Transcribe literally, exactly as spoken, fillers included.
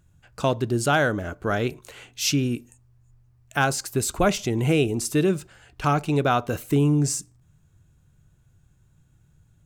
called the desire map, right? She asks this question, hey, instead of talking about the things